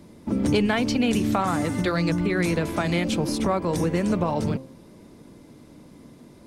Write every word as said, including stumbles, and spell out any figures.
In nineteen eighty-five, during a period of financial struggle within the Baldwin